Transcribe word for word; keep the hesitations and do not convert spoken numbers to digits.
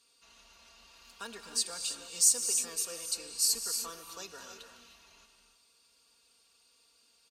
Under construction is simply translated to super fun playground.